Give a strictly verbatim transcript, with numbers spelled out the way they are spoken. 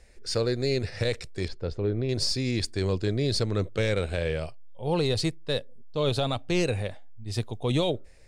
se oli niin hektistä, se oli niin siistiä, me oltiin niin semmoinen perhe. Ja... Oli, ja sitten toi sana perhe, niin se koko joukko